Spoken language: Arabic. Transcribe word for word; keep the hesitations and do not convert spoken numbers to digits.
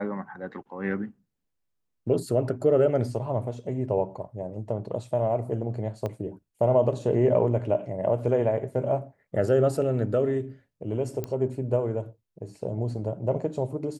حاجة من الحاجات القوية دي. بص، هو انت الكوره دايما الصراحه ما فيهاش اي توقع، يعني انت ما تبقاش فعلا عارف ايه اللي ممكن يحصل فيها، فانا ما اقدرش ايه اقول لك لا. يعني اوقات تلاقي لعيب فرقه، يعني زي مثلا الدوري اللي ليستر خدت فيه الدوري ده الموسم ده ده ما كانش المفروض ليستر